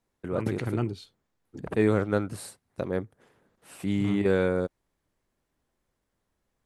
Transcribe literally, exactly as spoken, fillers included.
دلوقتي عندك في فرنانديز. ثيو هرنانديز، تمام. في مم.